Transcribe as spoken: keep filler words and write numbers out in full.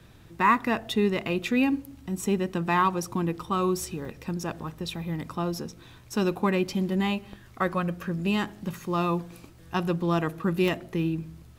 Back up to the atrium and see that the valve is going to close here. It comes up like this right here and it closes. So the chordae tendineae are going to prevent the flow of the blood, or prevent the